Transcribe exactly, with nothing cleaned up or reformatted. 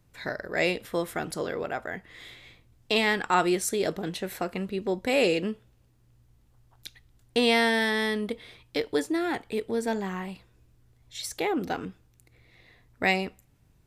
her, right? Full frontal or whatever. And obviously a bunch of fucking people paid. And it was not. It was a lie. She scammed them, right?